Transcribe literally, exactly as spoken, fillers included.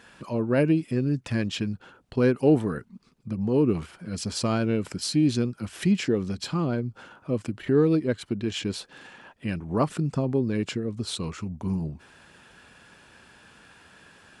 already in attention, play it over it. The motive as a sign of the season, a feature of the time, of the purely expeditious and rough and tumble nature of the social boom.